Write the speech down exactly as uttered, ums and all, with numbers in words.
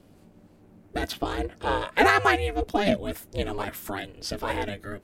That's fine. Uh, and I might even play it with, you know, my friends if I had a group.